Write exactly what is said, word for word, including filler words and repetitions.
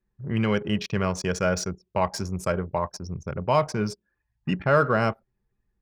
You know, with H T M L, C S S, it's boxes inside of boxes inside of boxes. The paragraph